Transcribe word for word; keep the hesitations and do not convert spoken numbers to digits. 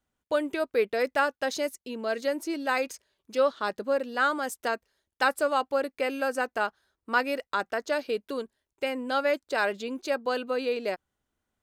पणट्यो पेटयता तशेंच emergency lights ज्यो हातभर लांब आसतात ताचो वापर केल्लो जाता मागीर आतांच्या हेतून ते नवे चार्जींगचे बल्ब येयल्या